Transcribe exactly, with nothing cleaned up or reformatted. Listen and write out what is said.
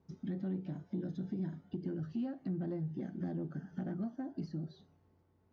Retórica, Filosofía y Teología en Valencia, Daroca, Zaragoza y Sos.